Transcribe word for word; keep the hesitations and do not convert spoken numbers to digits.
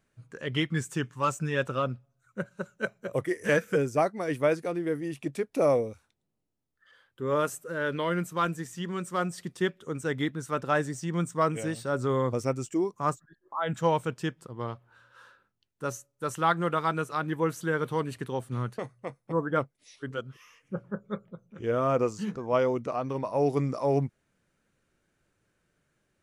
Ergebnistipp, was näher dran? Okay, äh, sag mal, ich weiß gar nicht mehr, wie ich getippt habe. Du hast äh, neunundzwanzig, siebenundzwanzig getippt und das Ergebnis war dreißig, siebenundzwanzig. Ja. Also was hattest du? Hast du ein Tor vertippt, aber das, das lag nur daran, dass Andi Wolfs leere Tor nicht getroffen hat. Nur wieder. Ja, das war ja unter anderem auch ein, auch ein